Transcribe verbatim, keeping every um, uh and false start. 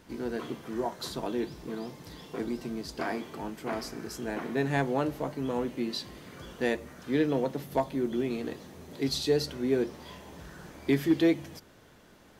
you know, that look rock solid, you know, everything is tight, contrast and this and that, and then have one fucking Maori piece that you didn't know what the fuck you were doing in it. It's just weird. If you take